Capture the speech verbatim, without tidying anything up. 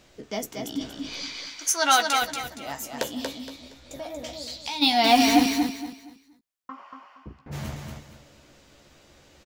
The Destiny. Looks a little, a little different, different yeah, yeah. Anyway.